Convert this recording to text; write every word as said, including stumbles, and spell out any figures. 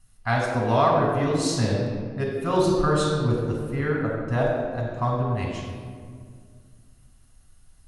As the law reveals sin, it fills a person with the fear of death and condemnation.